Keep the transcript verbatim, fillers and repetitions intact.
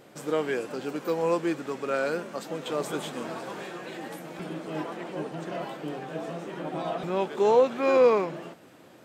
Zdravě, takže by to mohlo být dobré, aspoň částečně. No kódu!